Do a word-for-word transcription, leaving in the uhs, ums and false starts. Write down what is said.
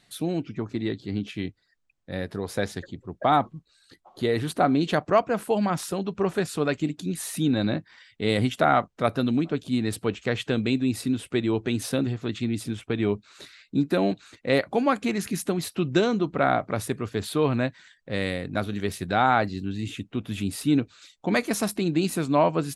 assunto que eu queria que a gente é, trouxesse aqui para o papo, que é justamente a própria formação do professor, daquele que ensina, né? É, a gente está tratando muito aqui nesse podcast também do ensino superior, pensando e refletindo no ensino superior. Então, é, como aqueles que estão estudando para ser professor, né, é, nas universidades, nos institutos de ensino, como é que essas tendências novas